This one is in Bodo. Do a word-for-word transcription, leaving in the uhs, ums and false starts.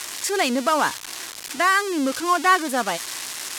सोलायनो बावआ। दा आंनि मोखाङाव दागो जाबाय।